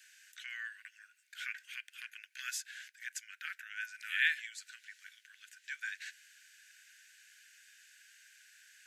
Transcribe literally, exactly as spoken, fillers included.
car. I don't want to hop, hop, hop on the bus to get to my doctor visit. Now yeah. I use a company like Uber or Lyft to do that.